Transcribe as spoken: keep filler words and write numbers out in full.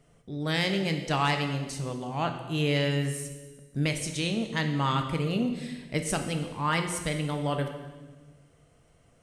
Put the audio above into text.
learning and diving into a lot is messaging and marketing. It's something I'm spending a lot of